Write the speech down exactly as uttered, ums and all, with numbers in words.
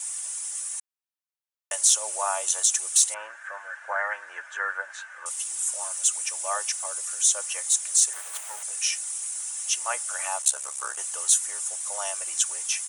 and so wise as to abstain from requiring the observance of a few forms which a large part of her subjects considered as popish, she might perhaps have averted those fearful calamities which,